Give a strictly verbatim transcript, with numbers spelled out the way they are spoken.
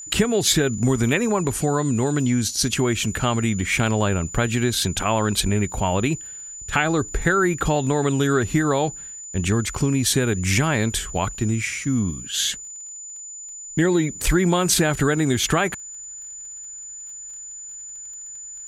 Kimmel said more than anyone before him, Norman used situation comedy to shine a light on prejudice, intolerance, and inequality. Tyler Perry called Norman Lear a hero, and George Clooney said a giant walked in his shoes. Nearly three months after ending their strike,